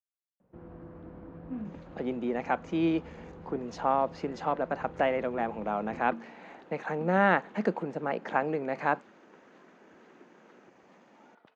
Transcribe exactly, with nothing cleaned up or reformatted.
อืมยินดีนะครับที่คุณชอบชื่นชอบและประทับใจในโรงแรมของเรานะครับในครั้งหน้าถ้าเกิดคุณจะมาอีกครั้งหนึ่งนะครับ